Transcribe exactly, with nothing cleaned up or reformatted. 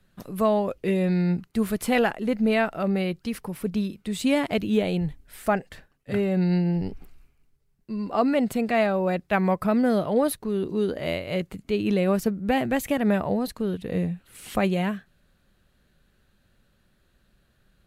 hvor øhm, du fortæller lidt mere om øh, DIFCO, fordi du siger, at I er en fond. Ja. Øhm, omvendt tænker jeg jo, at der må komme noget overskud ud af, af det, I laver. Så hvad, hvad sker der med overskuddet øh, for jer?